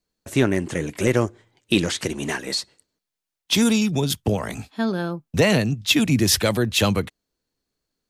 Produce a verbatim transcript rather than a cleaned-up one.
entre el clero y los criminales. Judy was boring. Hello. Then Judy discovered Chumba.